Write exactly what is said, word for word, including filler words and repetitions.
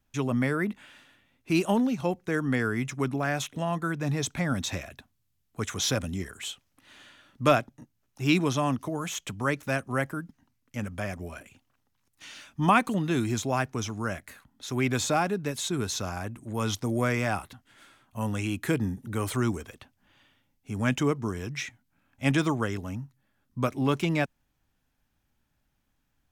Angela married, he only hoped their marriage would last longer than his parents had, which was seven years. But he was on course to break that record in a bad way. Michael knew his life was a wreck, so he decided that suicide was the way out, only he couldn't go through with it. He went to a bridge and to the railing, but looking at